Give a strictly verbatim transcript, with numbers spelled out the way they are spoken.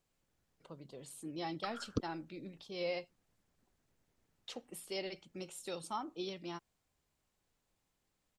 yapabilirsin. Yani gerçekten bir ülkeye çok isteyerek gitmek istiyorsan Airbnb